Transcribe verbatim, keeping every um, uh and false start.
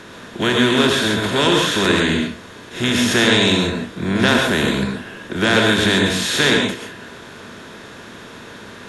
When you listen closely, he's saying nothing that is in sync